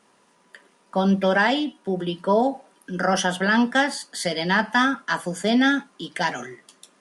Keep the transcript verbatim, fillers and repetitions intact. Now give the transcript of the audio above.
Con Toray publicó "Rosas blancas", "Serenata", "Azucena" y "Carol".